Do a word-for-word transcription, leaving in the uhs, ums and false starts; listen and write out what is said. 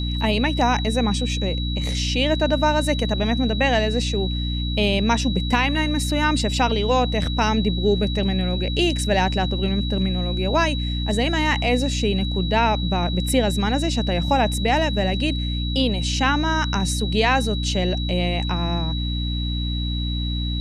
האם הייתה איזה משהו שהכשיר את הדבר הזה? כי אתה באמת מדבר על איזשהו אה, משהו בטיימליין מסוים, שאפשר לראות איך פעם דיברו בטרמינולוגיה X, ולאט לאט עוברים לטרמינולוגיה Y. אז האם היה איזושהי נקודה בציר הזמן הזה, שאתה יכול להצביע עליה ולהגיד, הנה, שמה הסוגיה הזאת של אה,